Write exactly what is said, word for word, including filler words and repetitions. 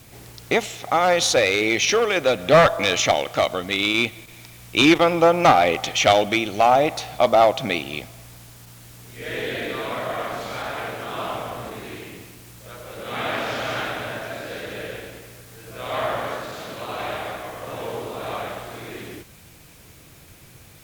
If I say, surely the darkness shall cover me, even the night shall be light about me. Yea, darkness shall not on thee, but the night shineth as the day. The darkness and light are both alike to thee.